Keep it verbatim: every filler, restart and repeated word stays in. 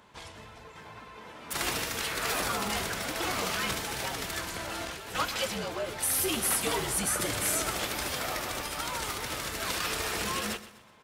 Not getting away. Cease your resistance.